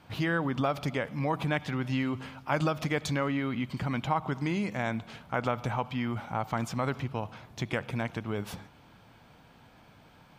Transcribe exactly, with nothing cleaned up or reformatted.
here. We'd love to get more connected with you. I'd love to get to know you. You can come and talk with me, and I'd love to help you uh, find some other people to get connected with.